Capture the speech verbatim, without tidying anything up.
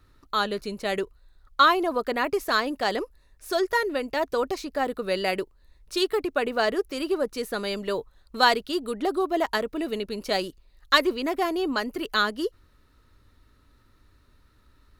ఆలోచించాడు. ఆయన ఒకనాటి సాయంకాలం సుల్తాన్ వెంట తోటషికారుకు వెళ్ళాడు. చీకటిపడి వారు తిరిగి వచ్చే సమయంలో వారికి గుడ్లగూబల అరుపులు వినిపించాయి. అది వినగానే మంత్రి ఆగి